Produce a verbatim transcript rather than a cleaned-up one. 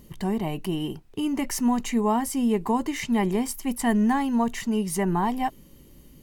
u toj regiji. Indeks moći u Aziji je godišnja ljestvica najmoćnijih zemalja